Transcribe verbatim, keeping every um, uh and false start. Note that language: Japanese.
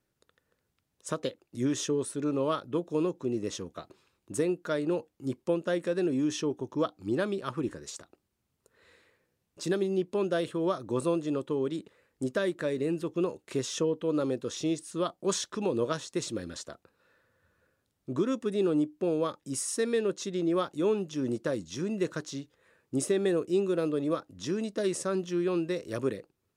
さて、優勝するのはどこの国でしょうか。前回の日本大会での優勝国は南アフリカでした。ちなみに日本代表はご存知の通り、に大会連続の決勝トーナメント進出は惜しくも逃してしまいました。グループ ディー の日本はいち戦目のチリにはよんじゅうにたいじゅうにで勝ち、に戦目のイングランドにはじゅうにたいさんじゅうよんで敗れ、